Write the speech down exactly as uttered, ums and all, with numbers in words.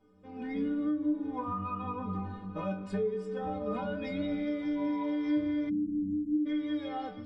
A taste of honey.